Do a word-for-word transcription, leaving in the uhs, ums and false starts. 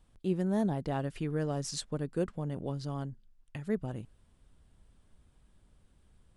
Even then, I doubt if he realizes what a good one it was on everybody.